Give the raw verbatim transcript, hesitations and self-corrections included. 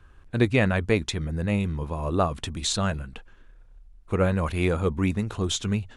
and again I begged him in the name of our love to be silent. Could I not hear her breathing close to me?